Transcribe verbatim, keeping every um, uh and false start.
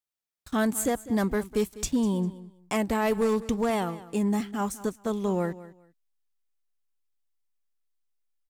Concept number fifteen, and I will dwell in the house of the Lord.